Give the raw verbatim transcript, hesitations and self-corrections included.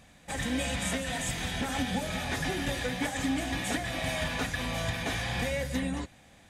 Doesn't exist. My world will never doesn't exist. There's you.